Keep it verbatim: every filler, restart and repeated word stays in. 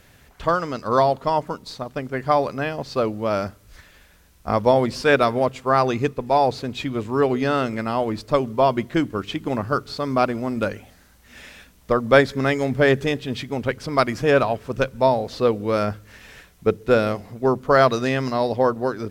tournament or all conference, I think they call it now. So uh, I've always said I've watched Riley hit the ball since she was real young, and I always told Bobby Cooper she's going to hurt somebody one day. Third baseman ain't going to pay attention. She's going to take somebody's head off with that ball. So, uh, but uh, we're proud of them and all the hard work that